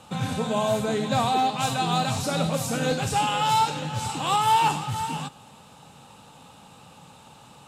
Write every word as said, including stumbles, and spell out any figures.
وويلا على رأس الحسن بسان